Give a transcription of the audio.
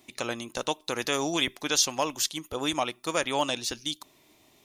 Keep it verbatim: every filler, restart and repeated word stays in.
ning ta doktoritöö uurib, kuidas on valguskimpe võimalik kõverjooneliselt liikuda